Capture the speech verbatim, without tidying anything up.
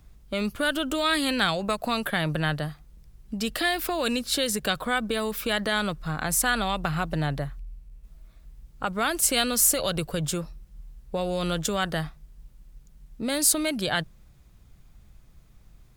Empradodo ahe na wobɛkɔ nkran benada. Di kan fa woni kyerɛ sikakorabea ho fiada anopa ansa na waba ha benada. Abrantia no se ode kwadwo. Wɔwɔ no dwoada. Menso me di ad